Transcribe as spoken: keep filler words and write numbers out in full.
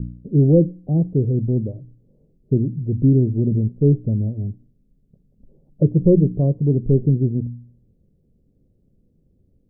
It was after Hey Bulldog, so the, the Beatles would have been first on that one. I suppose it's possible that Perkins was